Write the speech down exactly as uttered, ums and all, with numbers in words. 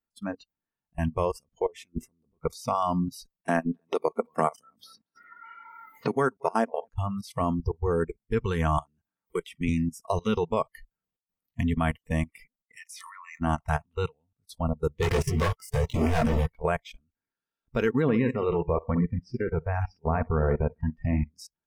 and both a portion from the book of Psalms and the book of Proverbs. The word Bible comes from the word biblion, which means a little book. And you might think it's really not that little. It's one of the biggest books that you have in your collection. But it really is a little book when you consider the vast library that contains